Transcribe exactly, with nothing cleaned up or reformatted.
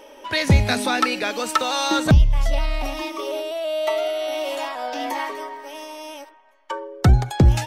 Apresenta sua amiga gostosa.